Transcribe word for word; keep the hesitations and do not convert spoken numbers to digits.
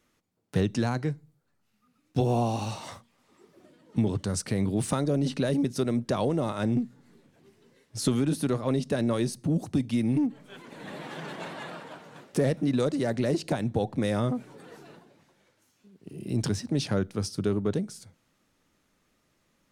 Weltlage? Boah, murrt das Känguru, fang doch nicht gleich mit so einem Downer an. So würdest du doch auch nicht dein neues Buch beginnen. Da hätten die Leute ja gleich keinen Bock mehr. Interessiert mich halt, was du darüber denkst.